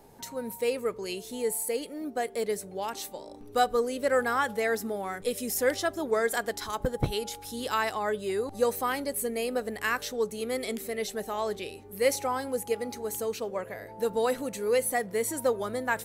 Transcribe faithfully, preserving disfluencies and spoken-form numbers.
to him favorably. He is Satan, but it is watchful. But believe it or not, there's more. If you search up the words at the top of the page, P I R U, you'll find it's the name of an actual demon in Finnish mythology. This drawing was given to a social worker. The boy who drew it said this is the woman that